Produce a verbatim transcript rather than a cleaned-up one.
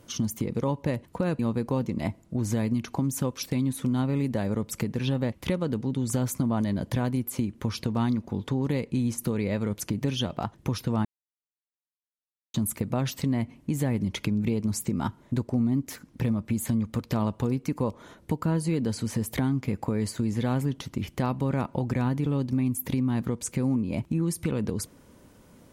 Europe, koja je ove godine u zajedničkom saopštenju su naveli da evropske države treba da budu zasnovane na tradiciji, poštovanju kulture i istorije evropskih država, poštovanju kršćanske baštine i zajedničkim vrijednostima. Dokument, prema pisanju portala Politico, pokazuje da su se stranke koje su iz različitih tabora ogradile od mainstreama Evropske unije i uspjele da